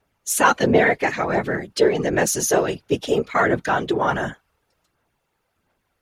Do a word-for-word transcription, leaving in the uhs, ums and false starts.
South America, however, during the Mesozoic became part of Gondwana.